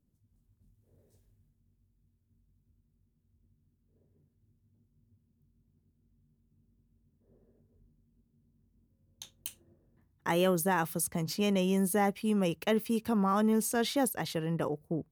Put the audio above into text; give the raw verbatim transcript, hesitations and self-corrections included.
A yau za a fuskanci yanayin zafi mai ƙarfi kan ma'aunin Celsius ashirin da uku.